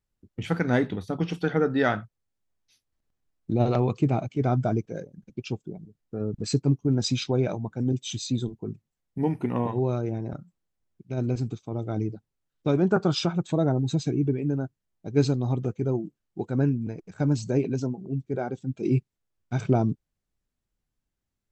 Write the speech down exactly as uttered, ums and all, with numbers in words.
مش فاكر نهايته، بس انا كنت شفت الحتت دي يعني. لا لا، هو اكيد اكيد عدى عليك يعني، اكيد شفته يعني، بس انت ممكن ناسيه شويه او ما كملتش السيزون كله. ممكن اه. فهو يعني ده لازم تتفرج عليه ده. طيب انت ترشح لي اتفرج على مسلسل ايه، بما ان انا اجازه النهارده كده و... وكمان خمس دقايق لازم اقوم كده، عارف انت ايه، هخلع